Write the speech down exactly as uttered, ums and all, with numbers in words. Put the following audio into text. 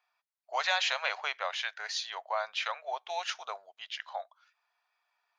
国家审委会表示，德系有关全国多处的舞弊指控